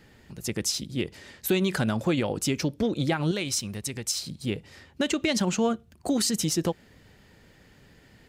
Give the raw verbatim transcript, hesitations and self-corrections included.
的这个企业，所以你可能会有接触不一样类型的这个企业，那就变成说故事其实都